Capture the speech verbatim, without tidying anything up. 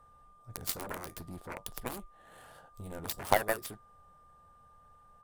Like I said, I like to default to three. You notice the highlights are